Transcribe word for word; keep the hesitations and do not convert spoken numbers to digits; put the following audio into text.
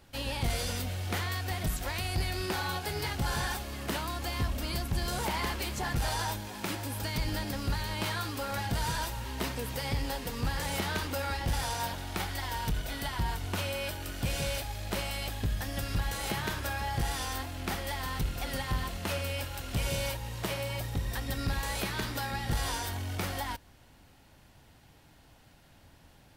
Stand under my umbrella, la, la, eh, eh, eh. Under my umbrella, la, la, eh, eh, eh. Under my umbrella, la.